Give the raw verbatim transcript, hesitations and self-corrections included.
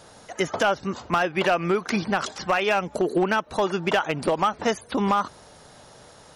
Ist das mal wieder möglich, nach zwei Jahren Corona-Pause wieder ein Sommerfest zu machen?